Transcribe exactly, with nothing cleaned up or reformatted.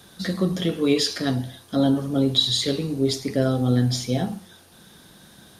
Que contribuïsquen a la normalització lingüística del valencià.